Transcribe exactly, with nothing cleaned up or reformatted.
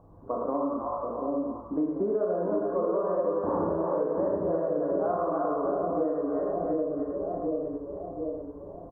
Patrón, patrón, visita de mil colores de presencia acelerada.